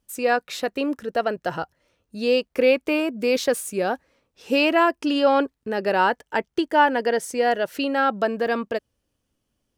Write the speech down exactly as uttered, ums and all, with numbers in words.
स्य क्षतिं कृतवन्तः, ये क्रेते देशस्य हेराक्लिओन् नगरात् अट्टिका नगरस्य रफीना बन्दरं प्रति